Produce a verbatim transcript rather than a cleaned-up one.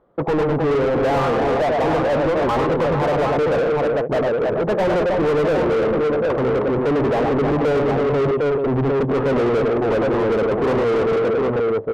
কোনো কিছু দেওয়া হয় না, এটা কেমন একজন মানুষের কাছে খারাপ লাগতে পারে, এটা কেমন একটা কি বলে কোনো কিছু